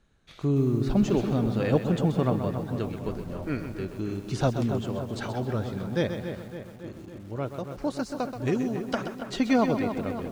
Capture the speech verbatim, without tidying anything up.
그 사무실 오픈하면서 에어컨 청소를 한번 한 적이 있거든요. 음. 근데 그 기사분이 오셔가지고 작업을 하시는데 그 뭐랄까 프로세스가 매우 딱 체계화가 돼 있더라고요.